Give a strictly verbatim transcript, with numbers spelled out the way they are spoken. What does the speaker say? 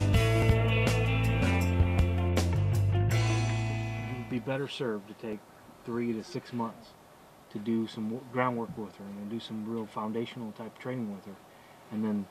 You'd be better served to take three to six months to do some groundwork with her and then do some real foundational type training with her, and then